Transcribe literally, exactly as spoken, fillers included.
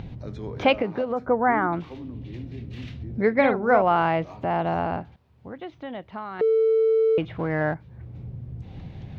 take a good look around, you're going to realize that uh, we're just in a time where